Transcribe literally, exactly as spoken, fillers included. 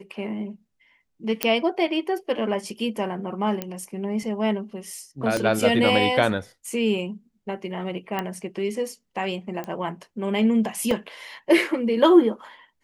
que, de que hay goteritas, pero las chiquitas, las normales, las que uno dice, bueno, pues La- Las construcciones, latinoamericanas. sí, latinoamericanas, que tú dices, está bien, se las aguanto, no una inundación, un diluvio.